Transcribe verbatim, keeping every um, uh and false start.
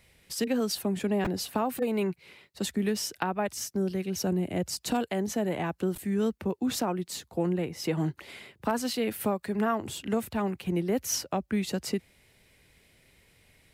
Sikkerhedsfunktionærernes fagforening, så skyldes arbejdsnedlæggelserne, at tolv ansatte er blevet fyret på usagligt grundlag, siger hun. Pressechef for Københavns Lufthavn Kenny Letz oplyser til